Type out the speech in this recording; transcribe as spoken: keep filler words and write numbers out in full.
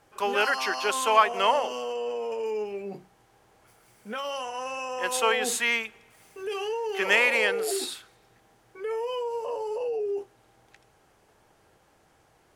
No. Literature, just so I'd know. No. And so you see, no. Canadians. No.